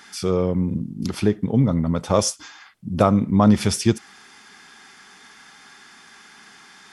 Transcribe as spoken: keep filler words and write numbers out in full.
ähm, gepflegten Umgang damit hast, dann manifestiert